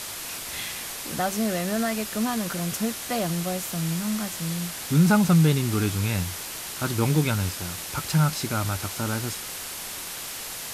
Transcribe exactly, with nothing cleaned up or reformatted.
나중에 외면하게끔 하는 그런 절대 양보할 수 없는 한 가지. 윤상 선배님 노래 중에 아주 명곡이 하나 있어요. 박창학 씨가 아마 작사를 하셨을